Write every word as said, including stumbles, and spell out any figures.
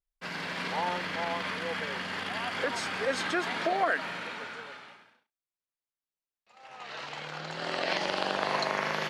Long, long wheelbase. It's, it's just porn.